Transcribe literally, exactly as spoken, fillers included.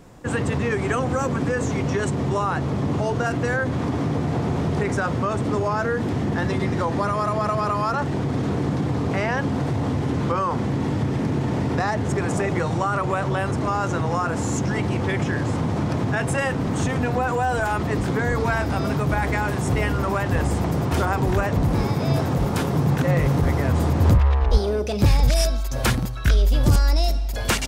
What is it to do? You don't rub with this, you just blot. Hold that there, picks up most of the water, and then you're gonna go wada wada wada wada wada, and boom. That is gonna save you a lot of wet lens cloths and a lot of streaky pictures. That's it, shooting in wet weather. Um, it's very wet. I'm gonna go back out and stand in the wetness. So have a wet day, I guess. You can have it if you want it.